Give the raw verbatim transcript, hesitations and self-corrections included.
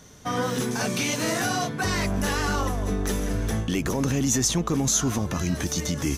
Les grandes réalisations commencent souvent par une petite idée.